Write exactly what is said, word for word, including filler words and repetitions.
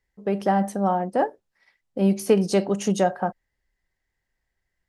beklenti vardı. E, yükselecek, uçacak hatta.